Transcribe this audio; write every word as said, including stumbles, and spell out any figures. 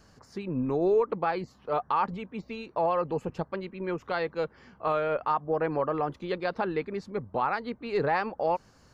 Galaxy note बाईस आठ G B C और दो सौ छप्पन जी बी में उसका एक आप बोल रहे हैं मॉडल लॉन्च किया गया था, लेकिन इसमें बारह जी बी रैम और